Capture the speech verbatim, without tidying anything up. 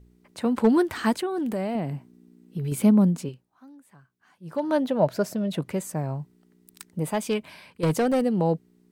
전 봄은 다 좋은데 이 미세먼지, 황사 이것만 좀 없었으면 좋겠어요. 근데 사실 예전에는 뭐